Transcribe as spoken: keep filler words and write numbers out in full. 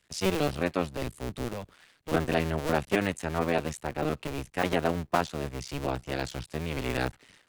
Sí, los retos del futuro. Durante la inauguración, Echanove ha destacado que Vizcaya da un paso decisivo hacia la sostenibilidad